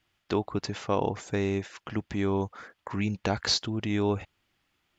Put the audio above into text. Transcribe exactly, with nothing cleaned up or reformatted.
Doku T V, Faith, Glupio, Green Duck Studio,